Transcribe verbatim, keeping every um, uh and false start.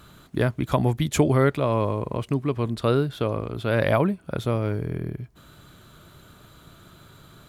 ja, vi kommer forbi to hurdler og, og snubler på den tredje, så, så er jeg ærgerlig. Altså, øh,